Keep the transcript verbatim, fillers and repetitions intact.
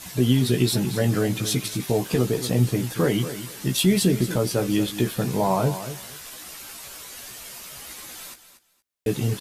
the user isn't rendering to sixty-four kilobits M P three, it's usually because they've used different live into